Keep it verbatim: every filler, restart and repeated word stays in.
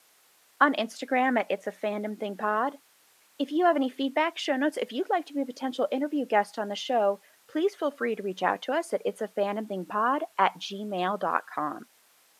on Instagram at It's a Fandom Thing Pod. If you have any feedback, show notes, if you'd like to be a potential interview guest on the show, please feel free to reach out to us at It's a Fandom Thing Pod at gmail dot com.